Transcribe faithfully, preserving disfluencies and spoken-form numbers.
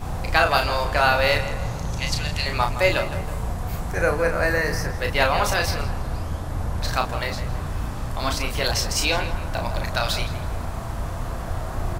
Cálvano cada vez suele tener más pelo. Pero bueno, él es especial. Vamos a ver si es japonés. Vamos a iniciar la sesión. Estamos conectados, sí.